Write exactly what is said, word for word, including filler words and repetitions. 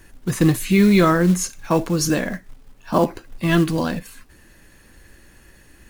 Within a few yards, help was there. Help and life.